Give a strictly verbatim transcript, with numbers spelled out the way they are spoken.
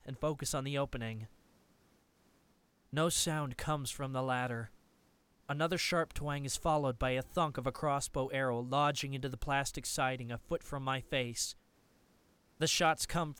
and focus on the opening. No sound comes from the latter. Another sharp twang is followed by a thunk of a crossbow arrow lodging into the plastic siding a foot from my face. The shots come